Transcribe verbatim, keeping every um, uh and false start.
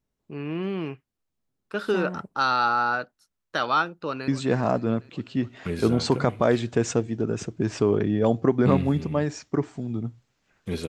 อืมก็คือใช่อ่าแต่ว่าตัวเนื้อFiz de errado, né? Por que que eu não sou capaz Exatamente. de ter essa vida dessa pessoa? E é um problema muito Uhum. mais profundo, né?